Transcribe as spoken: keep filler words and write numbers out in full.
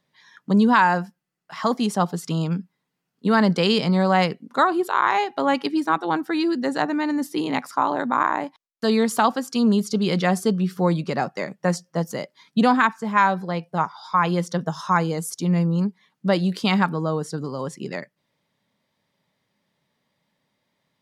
When you have healthy self-esteem, you on a date and you're like, girl, he's all right. But like, if he's not the one for you, there's other men in the scene. Next caller, bye. So your self-esteem needs to be adjusted before you get out there. That's that's it. You don't have to have like the highest of the highest, you know what I mean? But you can't have the lowest of the lowest either.